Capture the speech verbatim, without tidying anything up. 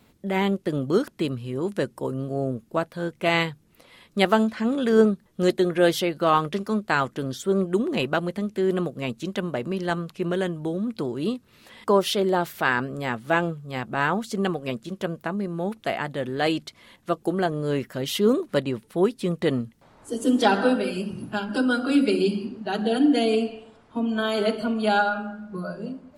đang từng bước tìm hiểu về cội nguồn qua thơ ca. Nhà văn Thắng Lương, người từng rời Sài Gòn trên con tàu Trường Xuân đúng ngày ba mươi tháng tư năm một nghìn chín trăm bảy mươi lăm khi mới lên bốn tuổi. Cô Sheila Phạm, nhà văn, nhà báo, sinh năm một nghìn chín trăm tám mươi mốt tại Adelaide và cũng là người khởi xướng và điều phối chương trình. Xin chào quý vị, à, cảm ơn quý vị đã đến đây hôm nay để tham gia buổi